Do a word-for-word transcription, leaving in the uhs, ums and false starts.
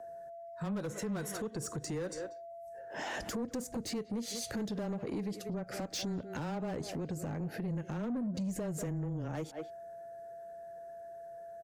Haben wir das Thema jetzt tot diskutiert? Tot diskutiert nicht, ich könnte da noch ewig drüber quatschen, aber ich würde sagen, für den Rahmen dieser Sendung reicht